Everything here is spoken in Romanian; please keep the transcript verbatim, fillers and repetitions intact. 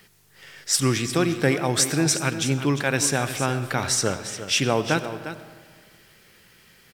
Slujitorii tăi au strâns argintul care se afla în casă și l-au dat